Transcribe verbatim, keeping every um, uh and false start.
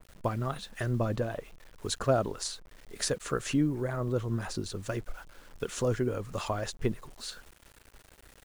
by night and by day, was cloudless, except for a few round little masses of vapour that floated over the highest pinnacles.